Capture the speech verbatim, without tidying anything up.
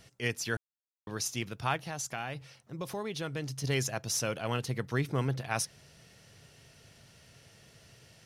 It's your host, Steve, the podcast guy. And before we jump into today's episode, I want to take a brief moment to ask